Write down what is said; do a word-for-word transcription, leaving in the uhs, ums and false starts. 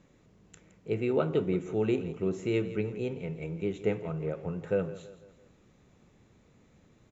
If you want to be fully inclusive, bring in and engage them on their own terms.